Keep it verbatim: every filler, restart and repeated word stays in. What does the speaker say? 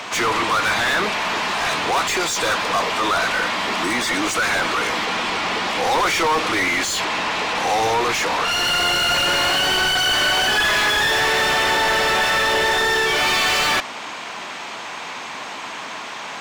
Children by the hand, and watch your step up the ladder. Please use the handrail. All ashore, please. All ashore.